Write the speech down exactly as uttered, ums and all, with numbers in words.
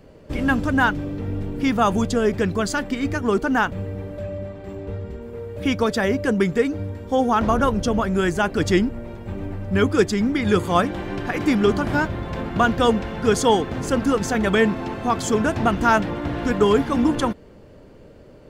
Kỹ năng thoát nạn. Khi vào vui chơi cần quan sát kỹ các lối thoát nạn. Khi có cháy cần bình tĩnh, hô hoán báo động cho mọi người ra cửa chính. Nếu cửa chính bị lửa khói, hãy tìm lối thoát khác. Ban công, cửa sổ, sân thượng sang nhà bên hoặc xuống đất bằng thang. Tuyệt đối không núp trong